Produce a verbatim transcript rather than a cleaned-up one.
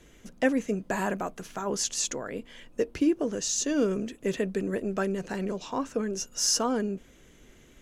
Everything bad about the Faust story, that people assumed it had been written by Nathaniel Hawthorne's son.